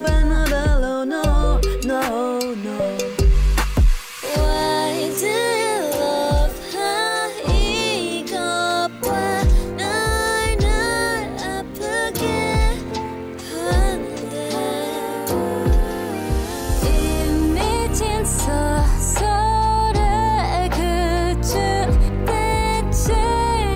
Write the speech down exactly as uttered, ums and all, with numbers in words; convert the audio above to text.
But not alone, no, no, no. Why do you love her? 이것과 날, 날 아프게 하는데 이미 진짜